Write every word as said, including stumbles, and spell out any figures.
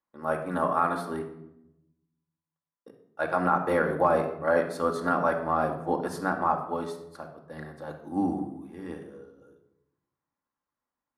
And like, you know, honestly, like I'm not Barry White, right? So it's not like my vo- it's not my voice type of thing. It's like, ooh, yeah.